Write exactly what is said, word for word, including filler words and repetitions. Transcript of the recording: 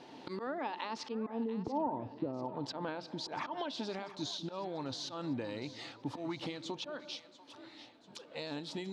Remember uh, asking my new boss uh, one time, I asked him, how much does it have to snow on a Sunday before we cancel church? And I just needed